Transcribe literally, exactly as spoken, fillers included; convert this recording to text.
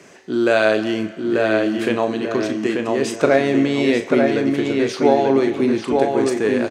La, gli, la, i fenomeni cosiddetti estremi, estremi, e quindi la difesa del suolo e quindi tutte queste